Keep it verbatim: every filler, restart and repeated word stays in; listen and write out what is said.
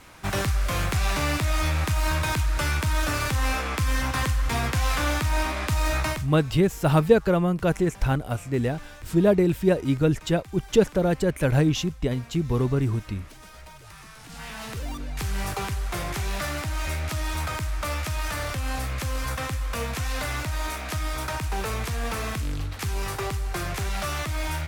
मध्ये सहाव्या क्रमांकाचे स्थान असलेल्या फिलाडेल्फिया ईगल्सच्या उच्च स्तराच्या चढाईशी त्यांची बरोबरी होती.